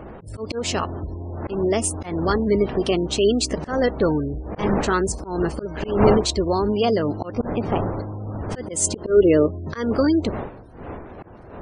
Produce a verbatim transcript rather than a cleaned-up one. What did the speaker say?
Photoshop. In less than one minute we can change the color tone and transform a full green image to warm yellow autumn effect. For this tutorial, I'm going to